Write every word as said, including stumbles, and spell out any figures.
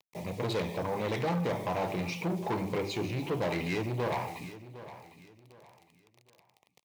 Ne presentano un elegante apparato in stucco impreziosito da rilievi dorati.